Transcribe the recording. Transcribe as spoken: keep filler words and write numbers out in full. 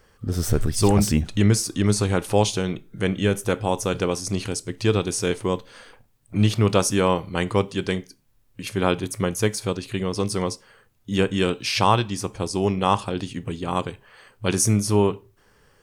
Das ist halt richtig so. Und ihr müsst, ihr müsst euch halt vorstellen, wenn ihr jetzt der Part seid, der was es nicht respektiert hat, das Safe Word, nicht nur, dass ihr, mein Gott, ihr denkt, ich will halt jetzt meinen Sex fertig kriegen oder sonst irgendwas, ihr, ihr schadet dieser Person nachhaltig über Jahre. Weil das sind so,